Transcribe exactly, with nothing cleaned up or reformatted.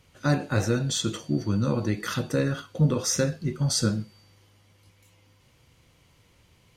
Al-Hazen se trouve au nord des cratères Condorcet et Hansen.